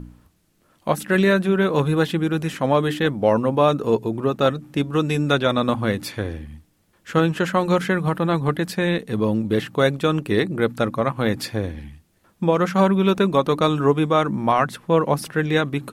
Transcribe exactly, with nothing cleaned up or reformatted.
Australia জুড়ে অভিবাসী বিরোধী সমাবেশে বর্ণবাদ ও উগ্রতার তীব্র নিন্দা জানানো হয়েছে। সহিংস সংঘর্ষের ঘটনা ঘটেছে এবং বেশ কয়েকজনকে গ্রেপ্তার করা হয়েছে। বড় শহরগুলোতে গতকাল রবিবার মার্চ ফর অস্ট্রেলিয়া বিক্ষোভ